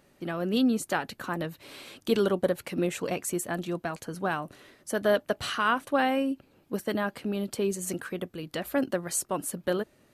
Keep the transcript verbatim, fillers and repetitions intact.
You know, and then you start to kind of get a little bit of commercial access under your belt as well. So the, the pathway within our communities is incredibly different. The responsibility